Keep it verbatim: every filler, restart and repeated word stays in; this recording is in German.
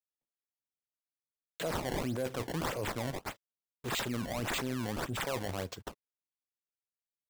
Das auch im Wert der Kunstöffnung ist schon im Einzelnen Monten vorbereitet.